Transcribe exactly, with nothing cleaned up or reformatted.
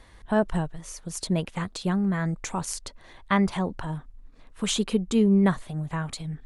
Her purpose was to make that young man trust and help her, for she could do nothing without him.